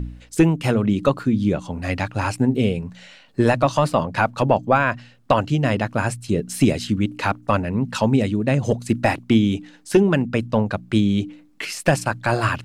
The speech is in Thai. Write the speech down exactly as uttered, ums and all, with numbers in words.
ซึ่งแคโรลีก็คือเหยื่อของนายดักลาสนั่นเองและก็ข้อสองครับเขาบอกว่าตอนที่นายดักลาสเสียชีวิตครับตอนนั้นเขามีอายุได้หกสิบแปดปีซึ่งมันไปตรงกับปีคริสตศักราช